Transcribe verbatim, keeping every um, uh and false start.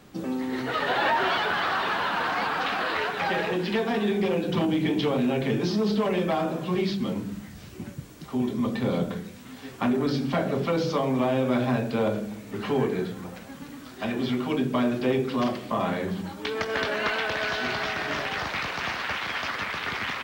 To get back, you didn't go into Tall Beacon joining. Okay, this is a story about a policeman called McKirk, and it was in fact the first song that I ever had uh, recorded, and it was recorded by the Dave Clark Five.